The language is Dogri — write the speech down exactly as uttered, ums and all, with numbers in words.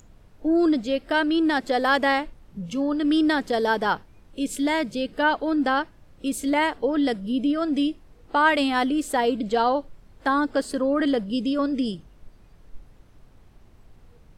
हून जेह्का म्हीना चला दा ऐ जून म्हीना चला दा इसलै जेह्का होंदा इसलै ओह् लग्गी दी होंदी प्हाड़ें आह्ली साइड जाओ तां कसरोड़ लग्गी दी होंदी।